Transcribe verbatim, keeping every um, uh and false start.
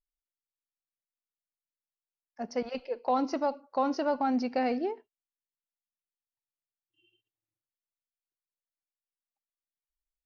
अच्छा, ये क- कौन से भग, कौन से भगवान जी का है ये?